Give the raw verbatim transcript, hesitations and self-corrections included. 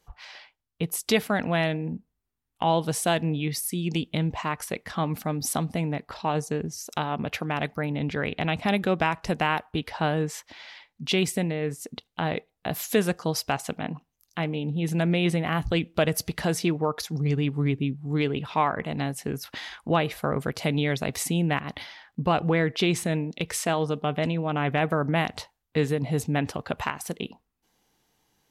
It's different when all of a sudden you see the impacts that come from something that causes um, a traumatic brain injury. And I kind of go back to that because Jason is a, a physical specimen. I mean, he's an amazing athlete, but it's because he works really, really, really hard. And as his wife for over ten years, I've seen that. But where Jason excels above anyone I've ever met is in his mental capacity.